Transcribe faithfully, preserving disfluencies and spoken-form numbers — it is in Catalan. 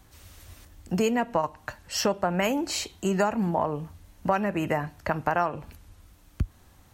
Dina poc, sopa menys i dorm molt. Bona vida, camperol.